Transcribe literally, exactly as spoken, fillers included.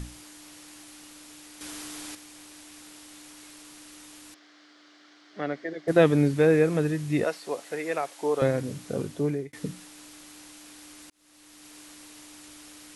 انا كده كده بالنسبه لي ريال مدريد دي اسوأ فريق يلعب كوره، يعني انت بتقول ايه؟